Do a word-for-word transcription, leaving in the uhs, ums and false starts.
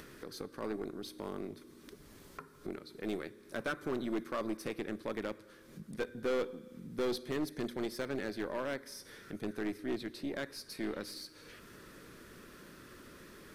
So it probably wouldn't respond. Who knows? Anyway, at that point, you would probably take it and plug it up. The, the, those pins, pin twenty-seven as your R X and pin thirty-three as your T X, to a